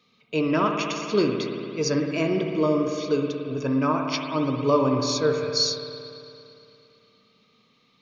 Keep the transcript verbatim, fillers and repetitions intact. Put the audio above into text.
A notched flute is an end-blown flute with a notch on the blowing surface.